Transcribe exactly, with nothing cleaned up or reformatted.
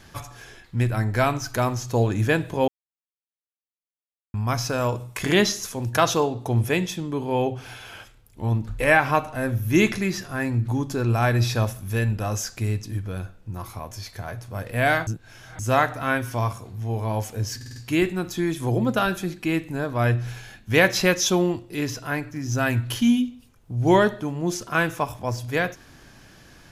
mit einem ganz, ganz tollen Eventprogramm. Marcel Christ von Kassel Convention Büro. Und er hat wirklich eine gute Leidenschaft, wenn das geht über Nachhaltigkeit. Weil er sagt einfach, worauf es geht natürlich, worum es eigentlich geht. Ne? Weil Wertschätzung ist eigentlich sein Key Word. Du musst einfach was wert